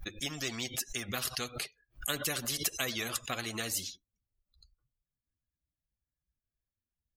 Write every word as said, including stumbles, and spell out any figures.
Hindemith et Bartók, interdites ailleurs par les nazis.